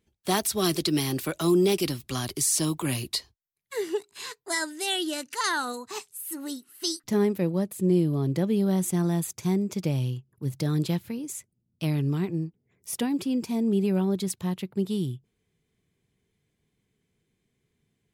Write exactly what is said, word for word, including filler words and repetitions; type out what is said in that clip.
That's why the demand for O-negative blood is so great. Well, there you go, sweet feet. Time for what's new on W S L S ten today with Don Jeffries, Aaron Martin, Storm Team ten meteorologist Patrick McGee,